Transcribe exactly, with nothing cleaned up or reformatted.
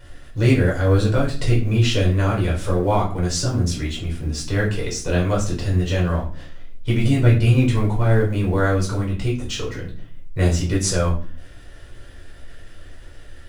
Later, I was about to take Misha and Nadia for a walk when a summons reached me from the staircase that I must attend the general. He began by deigning to inquire of me where I was going to take the children, and as he did so,